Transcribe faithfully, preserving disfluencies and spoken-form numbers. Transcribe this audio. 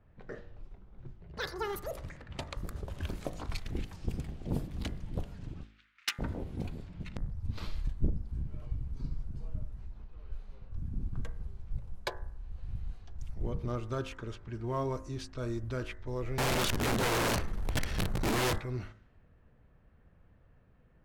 Вот наш датчик распредвала, и стоит датчик положения распредвала. Вот он.